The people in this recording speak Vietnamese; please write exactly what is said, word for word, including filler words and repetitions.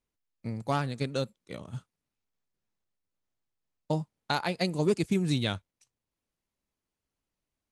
Ừ, qua những cái đợt kiểu ô à, anh anh có biết cái phim gì nhỉ?